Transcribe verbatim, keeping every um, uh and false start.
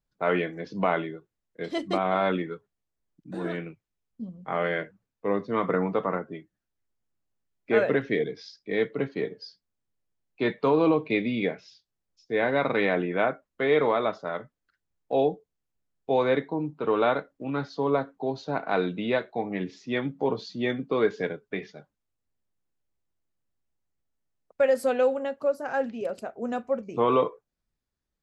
Está bien, es válido. Es válido. Bueno, Mm. a ver, próxima pregunta para ti. A ¿Qué ver. prefieres? ¿Qué prefieres? ¿Que todo lo que digas se haga realidad, pero al azar? ¿O poder controlar una sola cosa al día con el cien por ciento de certeza? Pero solo una cosa al día, o sea, una por día. Solo,